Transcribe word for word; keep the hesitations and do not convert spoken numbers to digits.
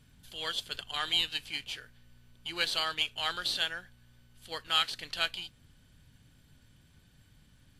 Force for the Army of the Future, U S Army Armor Center, Fort Knox, Kentucky,